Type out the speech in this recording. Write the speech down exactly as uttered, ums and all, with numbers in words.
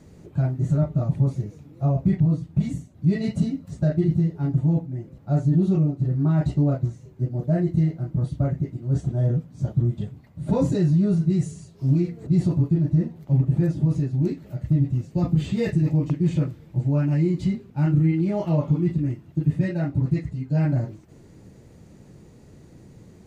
can disrupt our forces, our people's peace, unity, stability, and development as the resolutely march towards the modernity and prosperity in West Nile sub-region. Forces use this week, this opportunity of Defense Forces Week activities to appreciate the contribution of Wananchi and renew our commitment to defend and protect Ugandans